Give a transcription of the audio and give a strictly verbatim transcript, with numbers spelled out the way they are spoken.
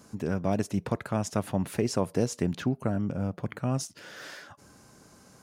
beides die Podcaster vom Face of Death, dem True Crime äh, Podcast.